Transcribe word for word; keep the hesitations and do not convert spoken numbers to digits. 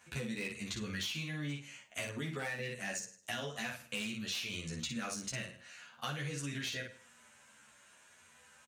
pivoted into a machinery and rebranded as L F A Machines in two thousand ten. Under his leadership,